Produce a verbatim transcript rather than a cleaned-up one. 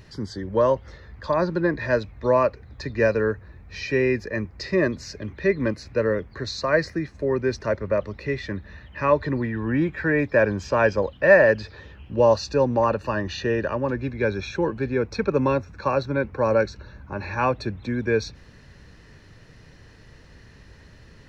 Well, Cosmodet has brought together shades and tints and pigments that are precisely for this type of application. How can we recreate that in Sisal Edge while still modifying shade? I want to give you guys a short video tip of the month with Cosmodet products on how to do this.